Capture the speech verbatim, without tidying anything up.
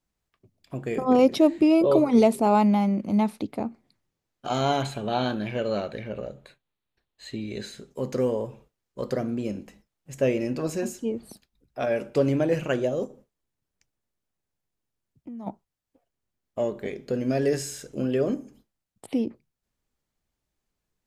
Ok, ok, No, de ok. hecho viven como en la Ok. sabana en, en África. Ah, sabana, es verdad, es verdad. Sí, es otro, otro ambiente. Está bien, entonces, Así es. a ver, ¿tu animal es rayado? No, Ok, ¿tu animal es un león? sí,